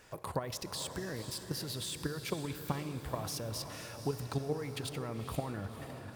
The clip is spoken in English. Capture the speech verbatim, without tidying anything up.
Christ experience. This is a spiritual refining process with glory just around the corner.